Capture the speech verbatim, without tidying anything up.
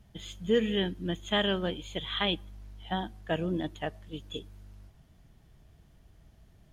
Сдырра мацарала исырҳаит,- ҳәа карунаҭак риҭеит.